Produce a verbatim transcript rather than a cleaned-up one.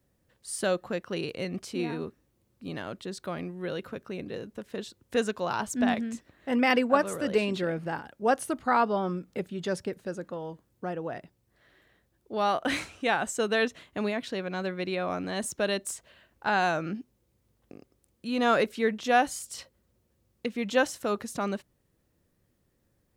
so quickly into, yeah. you know, just going really quickly into the phys- physical aspect. Mm-hmm. And Maddie, what's the danger of that? What's the problem if you just get physical right away? Well, yeah, so there's, and we actually have another video on this, but it's, um, you know, if you're just, if you're just focused on the